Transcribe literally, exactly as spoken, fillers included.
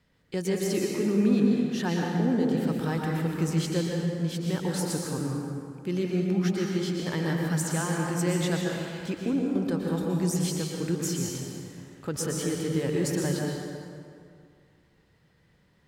Ja, selbst die Ökonomie scheint ohne die Verbreitung von Gesichtern nicht mehr auszukommen. Wir leben buchstäblich in einer facialen Gesellschaft, die ununterbrochen Gesichter produziert, konstatierte der Österreicher